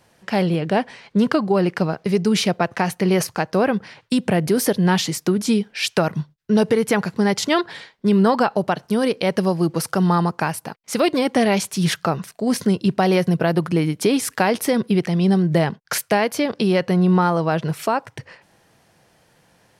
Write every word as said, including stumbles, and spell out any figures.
коллега Ника Голикова, ведущая подкаста «Лес в котором» и продюсер нашей студии «Шторм». Но перед тем, как мы начнем, немного о партнере этого выпуска «Мамакаста». Сегодня это растишка, вкусный и полезный продукт для детей с кальцием и витамином D. Кстати, и это немаловажный факт,